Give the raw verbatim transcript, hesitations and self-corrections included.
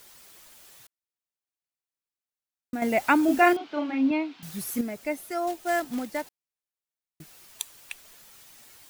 Mele amuganu to menye dusime kese ove moja